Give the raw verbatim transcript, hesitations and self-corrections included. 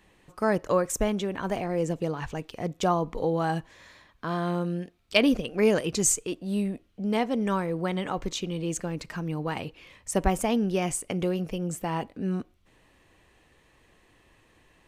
growth or expand you in other areas of your life, like a job or um, anything really. Just it, you never know when an opportunity is going to come your way. So by saying yes and doing things that m-